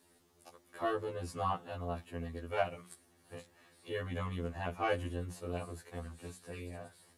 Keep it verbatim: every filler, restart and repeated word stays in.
Carbon is not an electronegative atom. Okay. Here we don't even have hydrogen, so that was kind of just a uh,